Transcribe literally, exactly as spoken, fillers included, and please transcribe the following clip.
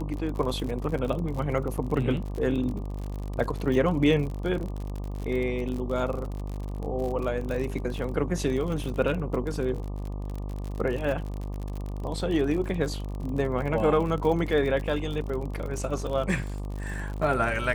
un poquito de conocimiento general, me imagino que fue porque uh-huh. el, el, la construyeron bien, pero eh, el lugar o la, la edificación creo que se dio en su terreno, creo que se dio. Pero ya, ya. No sé, yo digo que es eso. Me imagino wow. que habrá una cómica y dirá que alguien le pegó un cabezazo a... a la, la,